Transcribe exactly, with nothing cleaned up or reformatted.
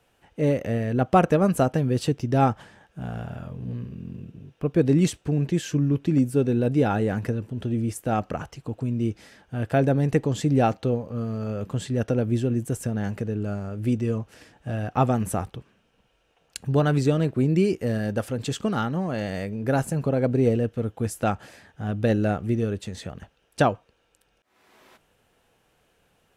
e eh, la parte avanzata invece ti dà eh, un, proprio degli spunti sull'utilizzo della D I anche dal punto di vista pratico, quindi eh, caldamente consigliato, eh, consigliata la visualizzazione anche del video eh, avanzato. Buona visione quindi eh, da Francesco Nano, e grazie ancora a Gabriele per questa eh, bella video recensione. Ciao!